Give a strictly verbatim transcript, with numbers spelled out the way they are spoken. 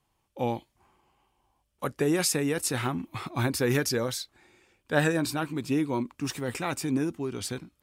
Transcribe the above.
Og, og da jeg sagde ja til ham, og han sagde ja til os, der havde jeg en snak med Diego om, du skal være klar til at nedbryde dig selv.